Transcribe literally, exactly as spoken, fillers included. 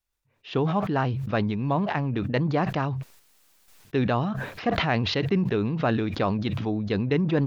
số hotline và những món ăn được đánh giá cao. Từ đó, khách hàng sẽ tin tưởng và lựa chọn dịch vụ dẫn đến doanh